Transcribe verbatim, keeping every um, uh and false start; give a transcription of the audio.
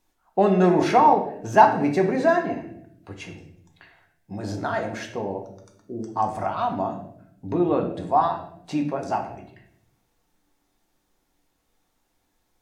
Он нарушал заповедь обрезания. Почему? Мы знаем, что у Авраама было два типа заповедей.